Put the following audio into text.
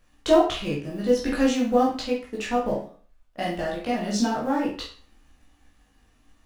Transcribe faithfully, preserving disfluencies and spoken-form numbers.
don't hate them. It is because you won't take the trouble. And that, again, is not right.